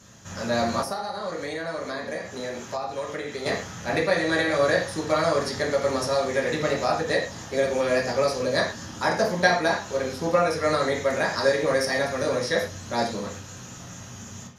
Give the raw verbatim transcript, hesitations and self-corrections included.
அந்த மசாலா தான் ஒரு மெயினான ஒரு மேட்ரு. நீங்கள் பார்த்து நோட் பண்ணியிருப்பீங்க. கண்டிப்பாக இதே மாதிரியான ஒரு சூப்பரான ஒரு சிக்கன் பெப்பர் மசாலா வீட்டை ரெடி பண்ணி பார்த்துட்டு எங்களுக்கு உங்களுடைய தகவலை சொல்லுங்கள். அடுத்த ஃபுட் ஆப்பில் ஒரு சூப்பரான ரெசிபியோட நான் மீட் பண்ணுறேன். அது வரைக்கும் உடைய சைன் ஆஃப் பண்ணுறது ஒரு ஷெஃப் ராஜ்குமார்.